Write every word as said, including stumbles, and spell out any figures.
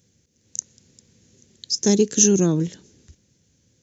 старик и журавль